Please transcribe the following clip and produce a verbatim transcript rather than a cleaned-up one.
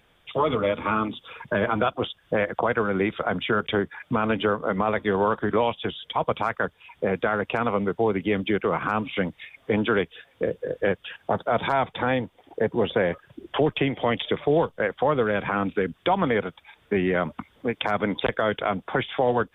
for the Red Hands, uh, and that was uh, quite a relief, I'm sure, to manager uh, Malik O'Rourke, who lost his top attacker, uh, Derek Canavan, before the game due to a hamstring injury. Uh, uh, at, at half-time, it was uh, fourteen points to four uh, for the Red Hands. They dominated the, um, the Cavan kick-out and pushed forward